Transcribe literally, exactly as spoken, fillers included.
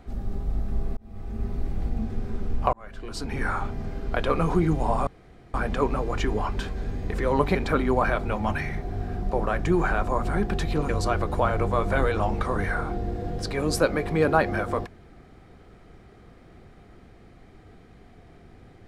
Alright, listen here. I don't know who you are. I don't know what you want. If you're looking, I can tell you I have no money. But what I do have are very particular skills I've acquired over a very long career. Skills that make me a nightmare for